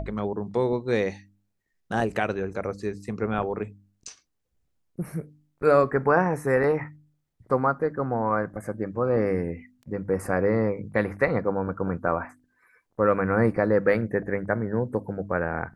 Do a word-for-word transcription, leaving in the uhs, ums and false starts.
que me aburre un poco, que nada, el cardio, el cardio sí- siempre me aburrí. Lo que puedes hacer es, tómate como el pasatiempo de, de empezar en calistenia, como me comentabas. Por lo menos dedícale veinte treinta minutos como para